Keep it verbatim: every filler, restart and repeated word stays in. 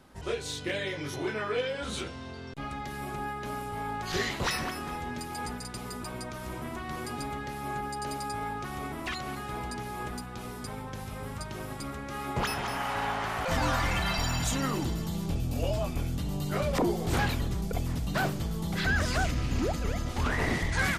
This game's winner is... Peach. Two, one, go!